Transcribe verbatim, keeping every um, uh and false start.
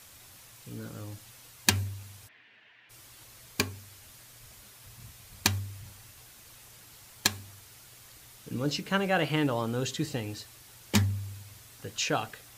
No. And once you kind of got a handle on those two things, the chuck